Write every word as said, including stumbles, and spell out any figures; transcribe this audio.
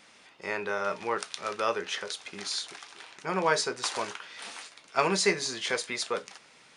and uh, more of the other chess piece. I don't know why I said this one. I want to say this is a chess piece, but